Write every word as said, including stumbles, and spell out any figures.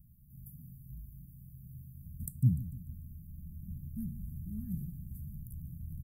No. But why?